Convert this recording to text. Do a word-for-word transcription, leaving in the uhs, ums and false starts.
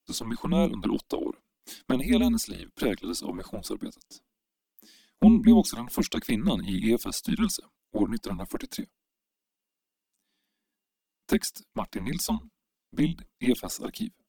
som missionär under åtta år, men hela hennes liv präglades av missionsarbetet. Hon blev också den första kvinnan i E F S styrelse år nittonhundrafyrtiotre. Text Martin Nilsson, bild E F S arkiv.